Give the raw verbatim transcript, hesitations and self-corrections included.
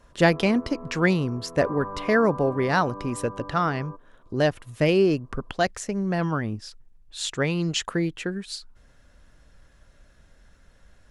Gigantic dreams that were terrible realities at the time left vague, perplexing memories. Strange creatures.